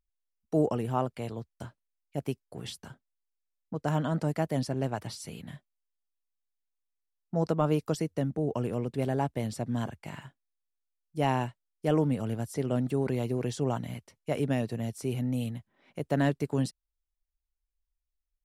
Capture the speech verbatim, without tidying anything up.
Puu oli halkeillutta ja tikkuista, mutta hän antoi kätensä levätä siinä. Muutama viikko sitten puu oli ollut vielä läpeensä märkää. Jää ja lumi olivat silloin juuri ja juuri sulaneet ja imeytyneet siihen niin, että näytti kuin